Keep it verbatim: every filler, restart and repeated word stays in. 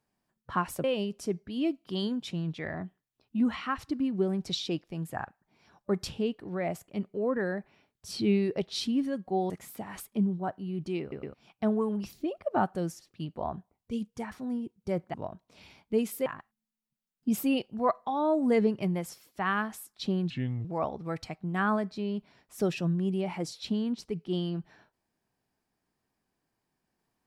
Possibly to be a game changer, you have to be willing to shake things up or take risk in order to achieve the goal of success in what you do. And when we think about those people, they definitely did that. They say that. You see, we're all living in this fast-changing world where technology, social media has changed the game